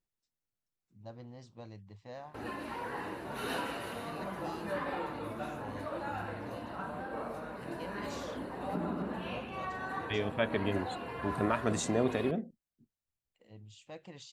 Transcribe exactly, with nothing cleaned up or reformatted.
ده بالنسبة للدفاع. فاضل لك مين؟ جنش. ايوه فاكر جنش، وكان مع احمد الشناوي تقريبا. مش فاكر